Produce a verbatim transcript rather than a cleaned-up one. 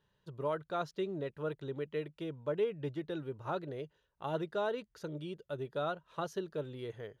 Broadcasting network limited के बड़े digital विभाग ने आधिकारिक संगीत अधिकार हासिल कर लिए हैं।